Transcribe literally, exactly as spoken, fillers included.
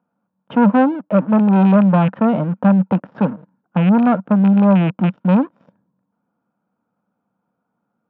Zhu Hong, Edmund William Barker, and Tan Teck Soon. Are you not familiar with these names?